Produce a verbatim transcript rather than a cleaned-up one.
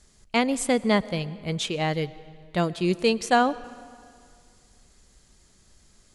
Annie said nothing, and she added, "Don't you think so?"